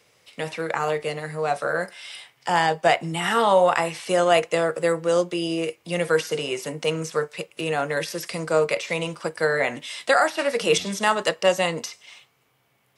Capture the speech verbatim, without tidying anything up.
you know, through Allergan or whoever. Uh, but now I feel like there there will be universities and things where, you know, nurses can go get training quicker. And there are certifications now, but that doesn't